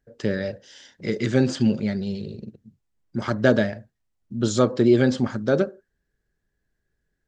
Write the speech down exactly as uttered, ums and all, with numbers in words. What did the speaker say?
ايفنتس يعني محدده يعني. بالظبط، دي ايفنتس محدده.